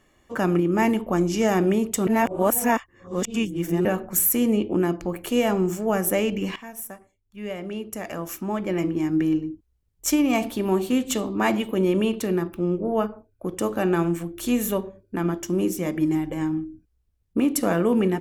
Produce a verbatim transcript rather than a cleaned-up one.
mlimani kwa njia ya mito na Wosa Ojiji vya kusini unapokea mvua zaidi hasa juu ya mita elfu moja na mia mbili. Chini ya kimo hicho maji kwenye mito inapungua kutoka na mvukizo na matumizi ya binadamu. Mito ya Rumi na